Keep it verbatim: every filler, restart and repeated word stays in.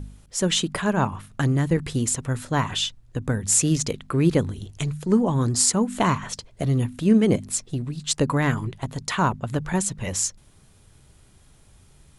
So she cut off another piece of her flesh. The bird seized it greedily and flew on so fast that in a few minutes he reached the ground at the top of the precipice.